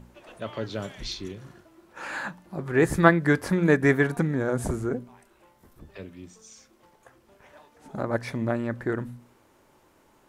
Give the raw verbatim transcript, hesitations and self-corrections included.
Yapacağın işi. Abi resmen götümle devirdim ya sizi. Terbiyesiz. Ha bak şundan yapıyorum.